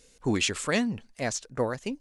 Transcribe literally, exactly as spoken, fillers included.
"Who is your friend?" asked Dorothy.